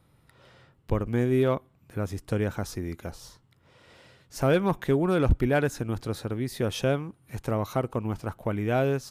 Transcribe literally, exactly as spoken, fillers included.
por medio de las historias hasídicas. Sabemos que uno de los pilares en nuestro servicio a Hashem es trabajar con nuestras cualidades